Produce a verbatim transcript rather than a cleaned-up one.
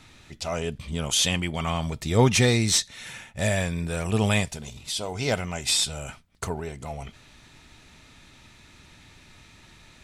retired. You know, Sammy went on with the O Js and uh, Little Anthony. So he had a nice uh, career going.